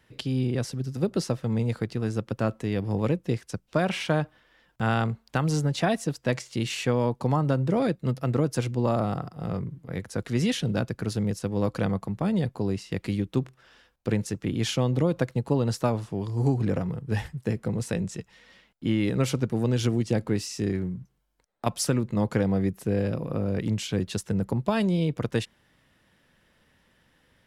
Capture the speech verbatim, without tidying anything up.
які я собі тут виписав, і мені хотілося запитати і обговорити їх. Це перше, там зазначається в тексті, що команда Android, ну Android це ж була, як це, acquisition, да, так розумію, це була окрема компанія колись, як і YouTube, в принципі, і що Android так ніколи не став гуглерами в деякому сенсі. І, ну, що, типу, вони живуть якось абсолютно окремо від іншої частини компанії, про те, що